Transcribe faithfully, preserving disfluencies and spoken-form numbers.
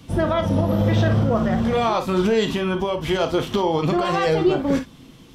На вас будут пешеходы. Прекрасно, с женщиной пообщаться, что вы, ну, ну конечно.